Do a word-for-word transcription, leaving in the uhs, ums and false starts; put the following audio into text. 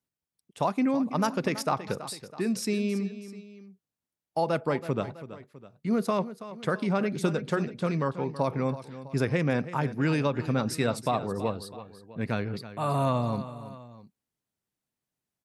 talking to him, I'm not going to take stock tips. Didn't seem all that bright for that. You want to talk turkey hunting? So that Tony Merkel talking to him, he's like, hey man, I'd really love to come out and see that spot where it was. And the guy goes, um,